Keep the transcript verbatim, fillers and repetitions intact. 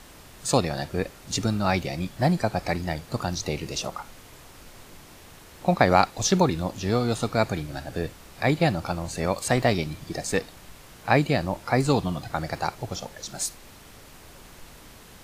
そうではなく、自分のアイデアに何かが足りないと感じているでしょうか。今回はおしぼりの需要予測アプリに学ぶアイデアの可能性を最大限に引き出すアイデアの解像度の高め方をご紹介します。